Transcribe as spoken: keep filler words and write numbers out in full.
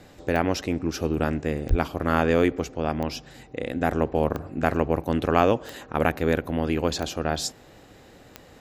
Esperamos que incluso durante la jornada de hoy pues podamos eh, darlo por, darlo por controlado. Habrá que ver, como digo, esas horas